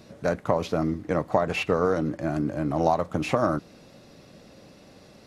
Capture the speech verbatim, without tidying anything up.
That caused them, you know, quite a stir and, and, and a lot of concern.